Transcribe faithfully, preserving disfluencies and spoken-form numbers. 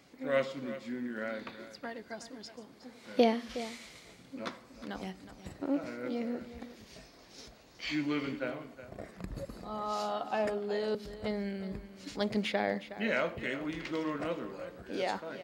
Across from the junior high. It's right across from our school. Yeah. Yeah. No. No. Yeah. No. Oh, yeah. You live in town? Uh, I live in Lincolnshire. Yeah, okay. Well, you go to another library. That's yeah. Fine.